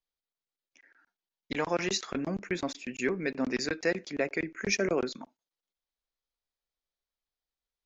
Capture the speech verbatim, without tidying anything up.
Il enregistre non plus en studio mais dans des hôtels qui l'accueillent plus chaleureusement.